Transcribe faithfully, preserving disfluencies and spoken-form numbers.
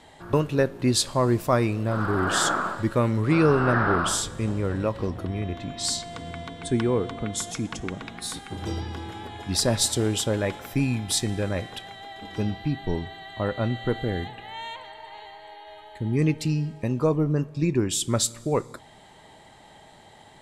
Don't let these horrifying numbers become real numbers in your local communities. To your constituents, disasters are like thieves in the night when people are unprepared. Community and government leaders must work